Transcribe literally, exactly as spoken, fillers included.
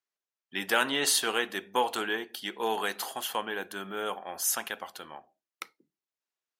Les derniers seraient des Bordelais qui auraient transformé la demeure en cinq appartements.